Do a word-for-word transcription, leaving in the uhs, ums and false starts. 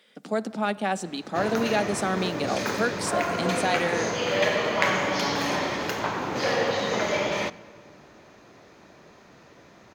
Support the podcast and be part of the We Got This Army and get all the perks like the Insider.